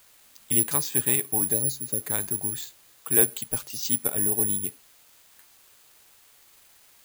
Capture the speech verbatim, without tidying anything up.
Il est transféré au Darüşşafaka Doğuş, club qui participe à l'Euroligue.